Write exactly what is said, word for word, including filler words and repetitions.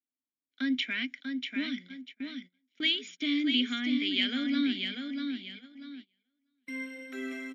On track, on track, one, on track. One. Please stand Please behind stand the yellow line. The yellow line.